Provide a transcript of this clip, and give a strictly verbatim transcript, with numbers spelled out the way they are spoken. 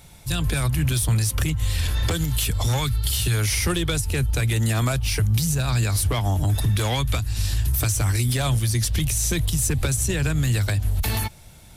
Bien perdu de son esprit punk rock. Cholet Basket a gagné un match bizarre hier soir en, en Coupe d'Europe face à Riga. On vous explique ce qui s'est passé à la Meilleraie.